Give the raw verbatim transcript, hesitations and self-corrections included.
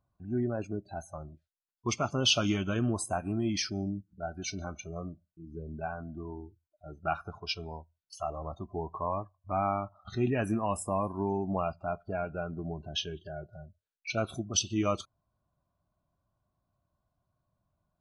ویژوی مجموعه تصانیف. خوشبختانه شاگردای مستقیم ایشون بعضیشون همچنان زنده‌اند و از بخت خوش ما سلامت و پرکار و خیلی از این آثار رو مرتب کردند و منتشر کردند. شاید خوب باشه که یاد